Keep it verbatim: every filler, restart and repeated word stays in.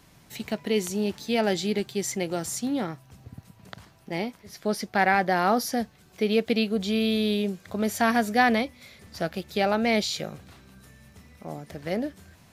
Fica presinha aqui, ela gira aqui esse negocinho, ó, né? Se fosse parada a alça, teria perigo de começar a rasgar, né? Só que aqui ela mexe, ó. Ó, tá vendo?